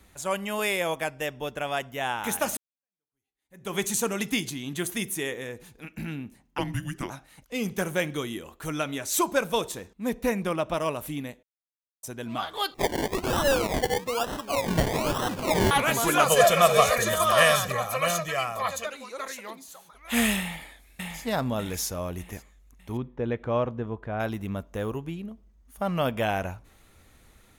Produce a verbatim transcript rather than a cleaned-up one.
Sogno io che devo travagliare. Che sta succedendo qui? Dove ci sono litigi, ingiustizie, eh, ambiguità. Intervengo io con la mia super voce, mettendo la parola fine del male. Quella voce ma Siamo alle solite. Tutte le corde vocali di Matteo Rubino fanno a gara.